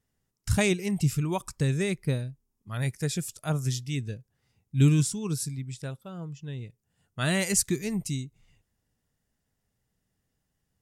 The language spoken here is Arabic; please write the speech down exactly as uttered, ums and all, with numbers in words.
تخيل انت في الوقت ذاك معناه اكتشفت ارض جديده، الريسورس اللي باش تلقاها مش نيه، معناها اسكو انت